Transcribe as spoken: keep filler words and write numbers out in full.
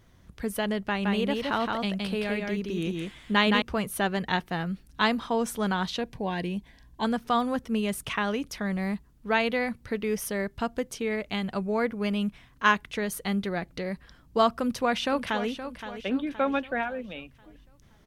Presented by, by Native, Native Health, Health and, and K R D B, ninety point seven F M. I'm host Lanasha Pawadi. On the phone with me is Callie Turner, writer, producer, puppeteer, and award-winning actress and director. Welcome to our show, Callie. Thank you so much for having me.